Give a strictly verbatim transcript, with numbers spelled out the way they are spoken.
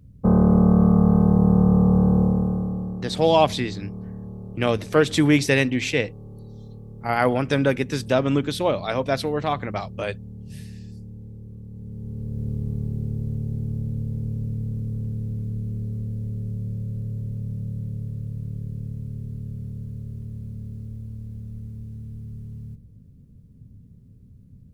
This whole offseason, you know, the first two weeks they didn't do shit. I want them to get this dub in Lucas Oil. I hope that's what we're talking about, but